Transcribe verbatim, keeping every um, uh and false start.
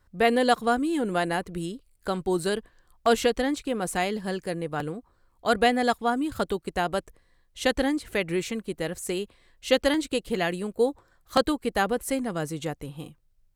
بین الاقوامی عنوانات بھی کمپوزر اور شطرنج کے مسائل حل کرنے والوں اور بین الاقوامی خط و کتابت شطرنج فیڈریشن کی طرف سے شطرنج کے کھلاڑیوں کو خط و کتابت سے نوازے جاتے ہیں۔